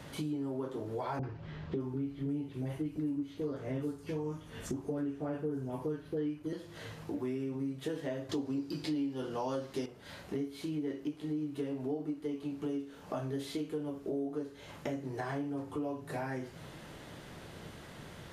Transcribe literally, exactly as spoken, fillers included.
See, you know what, one, the which means medically we still have a chance to qualify for the knockout stages, where we just have to win Italy in the last game. Let's see that Italy game will be taking place on the second of August at nine o'clock, guys.